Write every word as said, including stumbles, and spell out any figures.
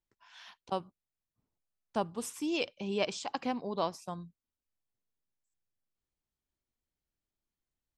طب طب بصي، هي الشقة كام أوضة أصلا؟